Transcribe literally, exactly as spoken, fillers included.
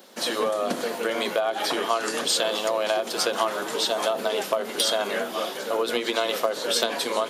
to uh, bring me back to one hundred percent, you know, and I have to say one hundred percent, not ninety-five percent. I was maybe ninety-five percent two months